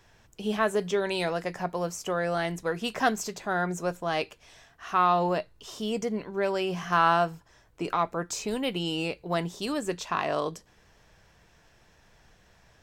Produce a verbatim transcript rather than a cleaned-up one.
he has a journey or like a couple of storylines where he comes to terms with like how he didn't really have the opportunity when he was a child